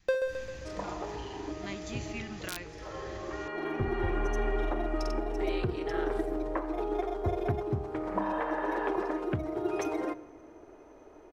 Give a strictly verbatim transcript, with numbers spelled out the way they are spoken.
Найди фильм «Драйв».